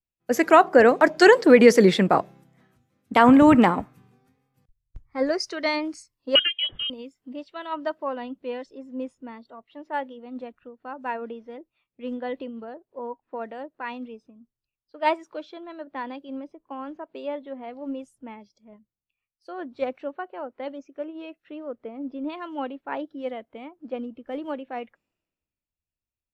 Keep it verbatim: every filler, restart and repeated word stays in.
उसे क्रॉप करो और तुरंत वीडियो सोल्यूशन पाओ। Download now. Hello students, here is which one of the following pairs is mismatched? Options are given: Jatropha, biodiesel, ringle timber, oak, fodder, pine resin. So guys, इस question में हमें बताना है कि इनमें से कौन सा पेयर जो है वो मिसमैच्ड है। सो so, जेट्रोफा क्या होता है? बेसिकली ये एक ट्री होते हैं जिन्हें हम मॉडिफाई किए रहते हैं, जेनेटिकली मॉडिफाइड